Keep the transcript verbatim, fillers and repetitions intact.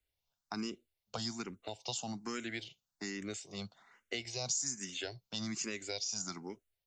Hani bayılırım. Hafta sonu böyle bir e, nasıl diyeyim egzersiz diyeceğim. Benim için egzersizdir bu.